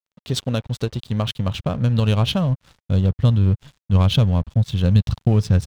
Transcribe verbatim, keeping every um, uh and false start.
qu'est-ce qu'on a constaté qui marche, qui marche pas, même dans les rachats. Hein. Euh, y a plein de, de rachats. Bon, après, on sait jamais trop, c'est assez